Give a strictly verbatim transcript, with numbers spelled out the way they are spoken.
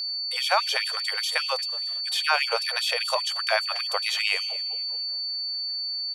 Je zou zeggen natuurlijk, stel dat het scenario dat N S C de grootste partij van het land wordt is reëel.